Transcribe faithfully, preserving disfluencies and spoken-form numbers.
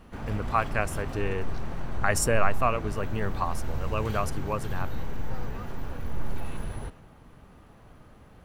In the podcast I did, I said I thought it was like near impossible that Lewandowski wasn't happening.